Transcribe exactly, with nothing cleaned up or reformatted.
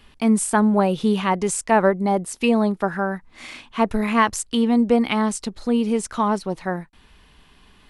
In some way he had discovered Ned's feeling for her, had perhaps even been asked to plead his cause with her.